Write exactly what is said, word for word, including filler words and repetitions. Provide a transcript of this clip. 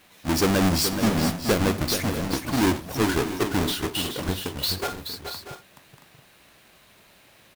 Les analyses publiques permettent un suivi de tous les projets open source référencés.